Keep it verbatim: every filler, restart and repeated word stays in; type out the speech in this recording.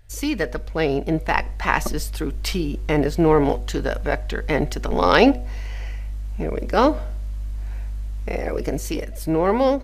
See that the plane in fact passes through T and is normal to the vector and to the line. Here we go. There we can see it's normal.